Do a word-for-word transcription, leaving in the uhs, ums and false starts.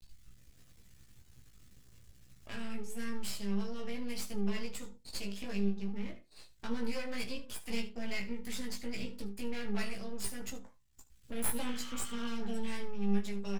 Aa, güzelmiş ya. Valla benim de işte Bali çok çekiyor ilgimi. Ama diyorum ben ilk direkt böyle yurt dışına çıkınca ilk gittiğim yer Bali olursa çok böyle sudan çıkmış bana döner miyim acaba